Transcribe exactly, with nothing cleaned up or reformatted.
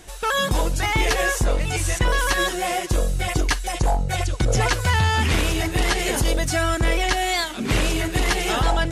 모두께서 이제 무슨 해줘 정말 미안해 집에 전화해 미안해